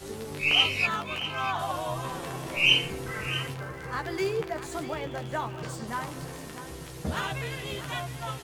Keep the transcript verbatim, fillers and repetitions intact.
I believe that somewhere in the darkest night, I believe that